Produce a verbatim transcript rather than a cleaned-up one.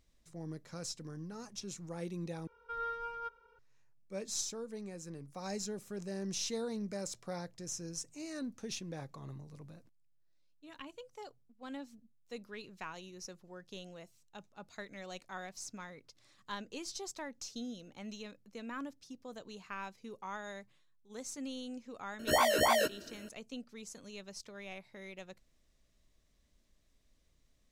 Form a customer, not just writing down, but serving as an advisor for them, sharing best practices, and pushing back on them a little bit. You know, I think that one of the great values of working with a, a partner like R F Smart um, is just our team and the the amount of people that we have who are listening, who are making recommendations. I think recently of a story I heard of a